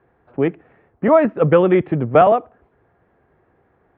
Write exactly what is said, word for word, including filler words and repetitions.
week. B Y U's ability to develop